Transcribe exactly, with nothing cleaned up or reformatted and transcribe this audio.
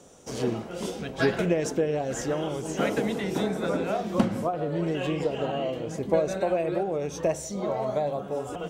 J'ai pris d'inspiration aussi. Ouais, t'as mis tes jeans de drap. Ouais, j'ai mis mes jeans de drap. C'est pas, pas bien beau. Je suis assis, on ne verra pas.